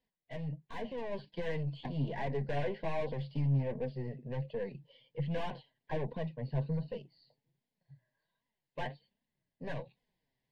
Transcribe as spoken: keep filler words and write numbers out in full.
and I can almost guarantee either Gravity Falls or Steven Universe's victory. If not, I will punch myself in the face. But, no.